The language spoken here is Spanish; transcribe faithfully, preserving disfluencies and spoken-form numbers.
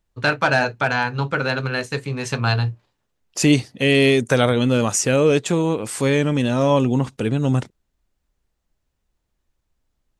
Total, para, para no perdérmela este fin de semana. Sí, eh, te la recomiendo demasiado. De hecho, fue nominado a algunos premios, no me